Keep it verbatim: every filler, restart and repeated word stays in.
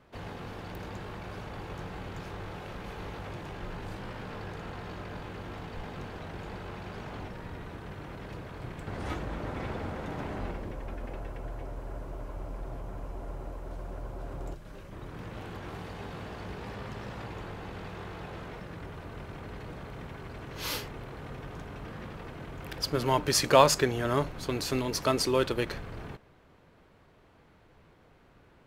Jetzt müssen wir ein bisschen Gas gehen hier, ne? Sonst sind unsere ganzen Leute weg.